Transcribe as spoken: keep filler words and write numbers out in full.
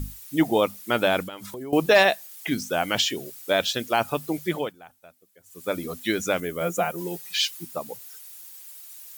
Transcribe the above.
nyugodt mederben folyó, de küzdelmes jó versenyt láthattunk. Ti hogy láttátok ezt az Elliott győzelmével záruló kis futamot?